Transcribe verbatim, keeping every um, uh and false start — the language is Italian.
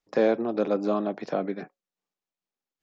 interno della zona abitabile.